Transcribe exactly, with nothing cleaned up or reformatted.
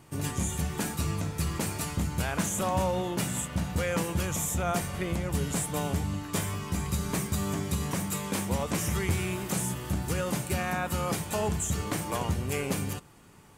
and our souls will disappear in smoke. For the trees will gather hopes and longings